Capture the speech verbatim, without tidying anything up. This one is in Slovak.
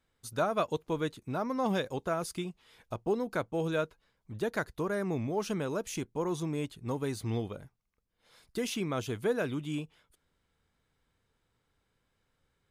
Zdáva odpoveď na mnohé otázky a ponúka pohľad, vďaka ktorému môžeme lepšie porozumieť novej zmluve. Teší ma, že veľa ľudí